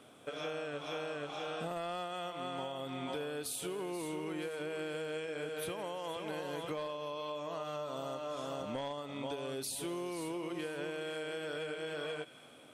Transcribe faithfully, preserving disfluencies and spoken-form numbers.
هم مانده سوی تو نگاهم، مانده سوی